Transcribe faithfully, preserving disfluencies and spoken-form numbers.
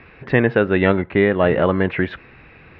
Tennis as a younger kid, like elementary school.